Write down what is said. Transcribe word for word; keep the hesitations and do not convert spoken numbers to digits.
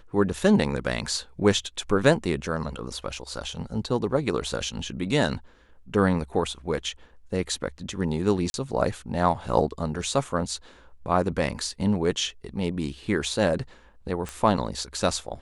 who were defending the banks, wished to prevent the adjournment of the special session until the regular session should begin, during the course of which they expected to renew the lease of life now held under sufferance by the banks, in which, it may be here said, they were finally successful.